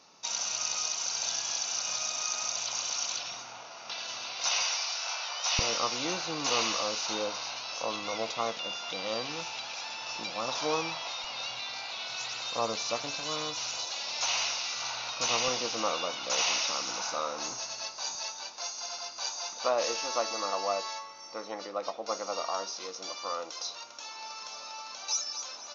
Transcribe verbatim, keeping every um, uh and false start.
And I'll be using um, R C S on normal type again. The last one. Or the second to last. Because I want to get them out legendary sometime in the sun. But it's just like no matter what, there's going to be like a whole bunch of other R C S in the front.